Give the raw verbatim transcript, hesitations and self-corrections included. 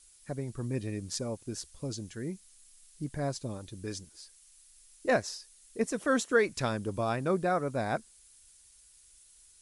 Having permitted himself this pleasantry, he passed on to business. "Yes, it's a first-rate time to buy, no doubt of that."